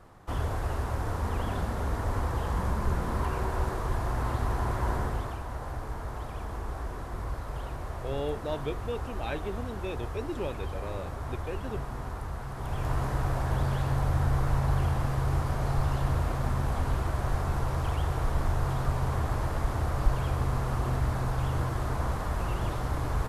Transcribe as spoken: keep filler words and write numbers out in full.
어, 나 몇몇 좀 알긴 하는데 너 밴드 좋아한다 했잖아. 근데 밴드도